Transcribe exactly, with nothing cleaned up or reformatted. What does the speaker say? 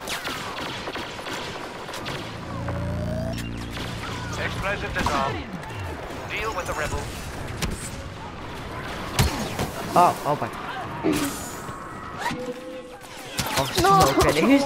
Explosive disarm. Deal with the rebels. Oh, oh my. Oh, no. Okay.